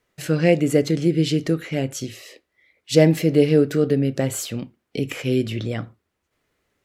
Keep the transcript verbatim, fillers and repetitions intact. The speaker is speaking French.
ferai des ateliers végétaux créatifs. J'aime fédérer autour de mes passions et créer du lien.